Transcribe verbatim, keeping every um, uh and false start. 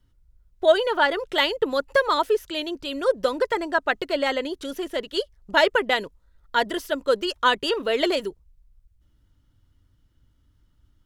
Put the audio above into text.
పోయిన వారం క్లయింట్ మొత్తం ఆఫీస్ క్లీనింగ్ టీంను దొంగతనంగా పట్టుకెళ్ళాలని చూసేసరికి భయపడ్డాను. అదృష్టం కొద్దీ ఆ టీం వెళ్ళలేదు.